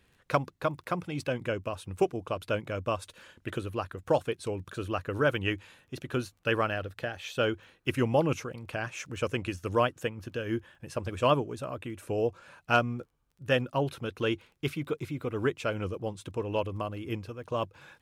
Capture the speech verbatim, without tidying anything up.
Com- com- companies don't go bust and football clubs don't go bust because of lack of profits or because of lack of revenue. It's because they run out of cash. So if you're monitoring cash, which I think is the right thing to do, and it's something which I've always argued for, um, then ultimately, if you've got if you've got a rich owner that wants to put a lot of money into the club,